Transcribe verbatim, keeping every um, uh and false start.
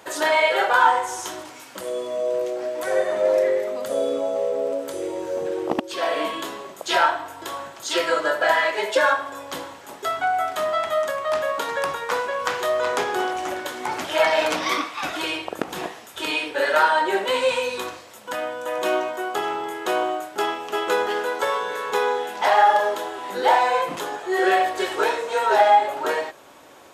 It's made of ice. Jane, jump, jiggle the bag and jump. Kane, keep, keep it on your knee.